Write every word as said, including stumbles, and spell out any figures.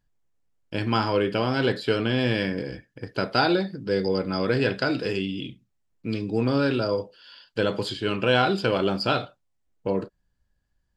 Es más, ahorita van a elecciones estatales de gobernadores y alcaldes y ninguno de la, de la oposición real se va a lanzar.